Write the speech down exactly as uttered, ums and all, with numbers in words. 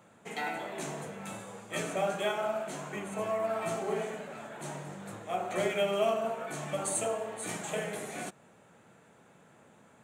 If I die before I wake, I pray to Lord my soul to take.